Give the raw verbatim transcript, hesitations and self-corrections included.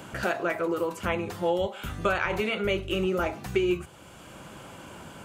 cut like a little tiny hole, but I didn't make any like big